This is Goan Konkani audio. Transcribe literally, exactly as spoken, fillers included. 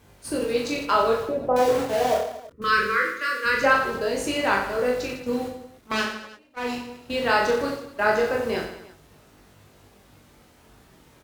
सुरवेची आवडटी पाळी म्हळ्यार मारवाडच्या राजा उदयसिंह राठौराची धूव मारवाडची पाळी ही राजपूत राजकन्या.